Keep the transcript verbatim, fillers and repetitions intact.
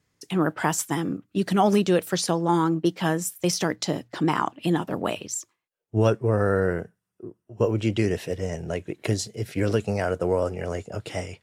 and repress them, you can only do it for so long because they start to come out in other ways. What were, what would you do to fit in? Like, because if you're looking out at the world and you're like, okay,